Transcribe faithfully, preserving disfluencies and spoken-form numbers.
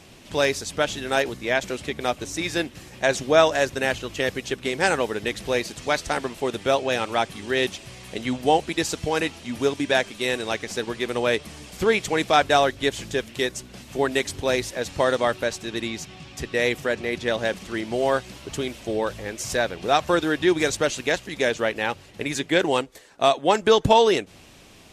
Place, especially tonight with the Astros kicking off the season, as well as the national championship game. Head on over to Nick's Place. It's Westheimer before the Beltway on Rocky Ridge, and you won't be disappointed. You will be back again, and like I said, we're giving away three twenty-five dollars gift certificates for Nick's Place as part of our festivities today. Fred and A J will have three more between four and seven. Without further ado, we got a special guest for you guys right now, and he's a good one. Uh, one Bill Polian.